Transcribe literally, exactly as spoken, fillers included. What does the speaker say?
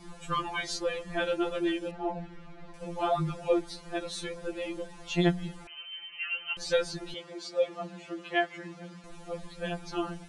Thrown away slave had another name at home, and while in the woods had assumed the name of Champion. Success in keeping slave hunters from capturing him up to that time.